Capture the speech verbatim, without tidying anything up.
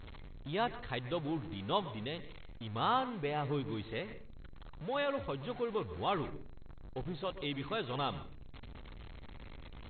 ইয়াত খাদ্যবোৰ দিনক দিনে ইমান বেয়া হৈ গৈছে মই আৰু সহ্য কৰিব নোৱাৰো। অফিচত এই বিষয়ে জনাম।